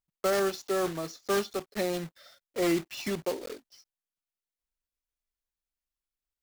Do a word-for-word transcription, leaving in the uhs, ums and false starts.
barrister must first obtain a pupillage.